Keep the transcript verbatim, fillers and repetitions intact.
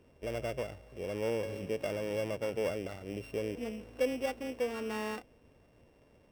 nama kako ah dia mo higit alang nga makukuan ba ambisyon magkandiatan ko nga ma